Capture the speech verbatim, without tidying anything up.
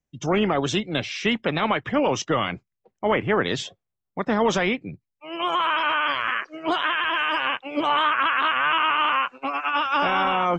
dream I was eating a sheep, and now my pillow's gone. Oh, wait, here it is. What the hell was I eating? Oh,